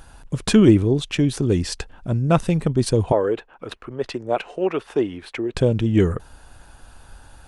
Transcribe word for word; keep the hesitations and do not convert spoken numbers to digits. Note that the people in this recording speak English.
Of two evils, choose the least, and nothing can be so horrid as permitting that horde of thieves to return to Europe.